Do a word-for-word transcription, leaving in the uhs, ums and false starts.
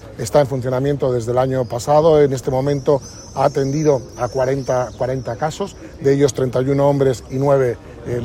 Está en funcionamiento desde el año pasado. En este momento ha atendido a cuarenta, cuarenta casos, de ellos treinta y uno hombres y nueve